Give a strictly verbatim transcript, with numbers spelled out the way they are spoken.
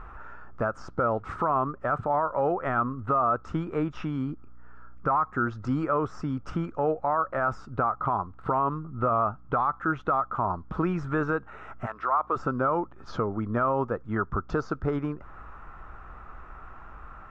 That's spelled from, F R O M, the, T H E, doctors, D O C T O R S dot com, from the doctors dot com. Please visit and drop us a note so we know that you're participating.